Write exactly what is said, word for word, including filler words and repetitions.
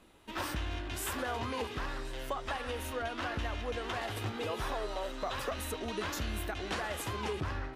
Smell me. Fuck banging for a man that wouldn't ride for me. No homo, but props to all the G's that will rise for me.